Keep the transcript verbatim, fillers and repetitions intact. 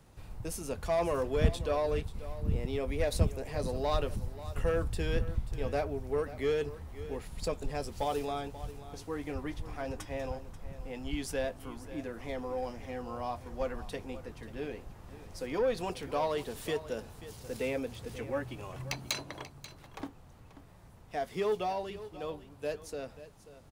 This is a comma or wedge dolly, and you know, if you have something that has a lot of curve to it, you know, that would work good. Or if something has a body line, that's where you're going to reach behind the panel and use that for either hammer on or hammer off or whatever technique that you're doing. So you always want your dolly to fit the, the damage that you're working on. Have heel dolly, you know, that's a